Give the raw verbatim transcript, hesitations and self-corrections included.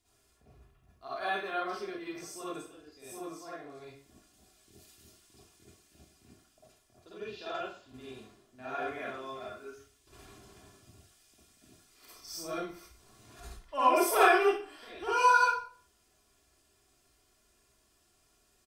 Oh, I did. I want you to, you to slow this, slow this second with me. Somebody shot us. Me. Now I know about this. Slim. Oh, Slim!